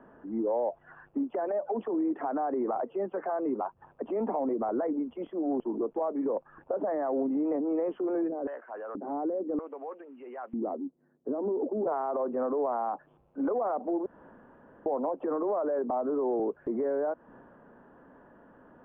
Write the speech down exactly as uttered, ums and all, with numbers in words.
ပြီးတော့ဒီကျန်တဲ့အုပ်ချုပ်ရေးဌာနတွေပါအချင်းစခန်းတွေပါအချင်းထောင်တွေပါလိုက်ပြီးကြီးစုဖို့ဆိုတော့တွားပြီးတော့သက်ဆိုင်ရာဝန်ကြီးနဲ့ညှိနှိုင်းဆွေးနွေးထားတဲ့အခါကျတော့ဒါလည်းကျွန်တော်သဘောတူညီချက်ရပြီးပါပြီဒါကြောင့်မို့အခုကတော့ကျွန်တော်တို့ကလောက်ရပို့ပေါ့နော်ကျွန်တော်တို့ကလည်းဘာလို့တကယ်